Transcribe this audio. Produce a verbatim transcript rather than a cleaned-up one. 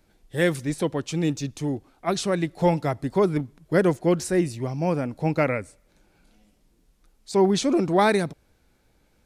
have this opportunity to actually conquer, because the word of God says you are more than conquerors. So we shouldn't worry about